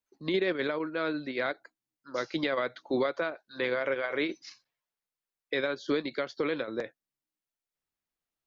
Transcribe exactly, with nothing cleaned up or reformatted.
Nire belaunaldiak makina bat kubata negargarri edan zuen ikastolen alde.